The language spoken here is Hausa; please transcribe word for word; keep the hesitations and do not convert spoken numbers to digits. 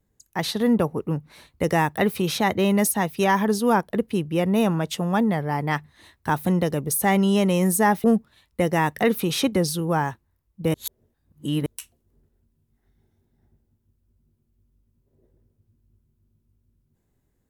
ashirin da hudu daga ƙarfe sha ɗaya na safiya har zuwa ƙarfe biyar na yammacin wannan rana, kafin daga bisani yanayin zafi daga ƙarfe shida zuwa da